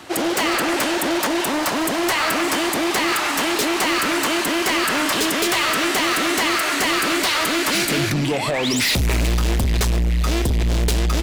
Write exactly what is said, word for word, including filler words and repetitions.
Do the Harlem Shake.